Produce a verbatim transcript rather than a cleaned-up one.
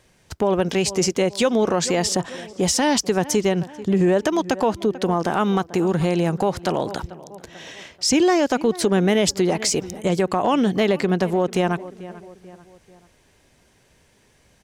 polven ristisiteet jo murrosiässä ja säästyvät siten lyhyeltä, mutta kohtuuttomalta ammattiurheilijan kohtalolta. Sillä, jota kutsumme menestyjäksi ja joka on neljäkymmentävuotiaana